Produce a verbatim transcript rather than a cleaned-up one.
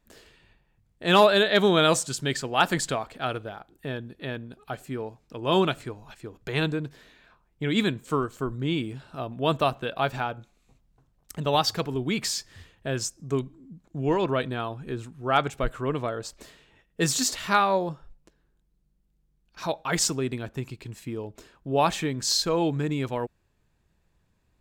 And all and everyone else just makes a laughingstock out of that. And and I feel alone. I feel I feel abandoned. You know, even for for me, um, one thought that I've had in the last couple of weeks, as the world right now is ravaged by coronavirus, is just how how isolating I think it can feel watching so many of our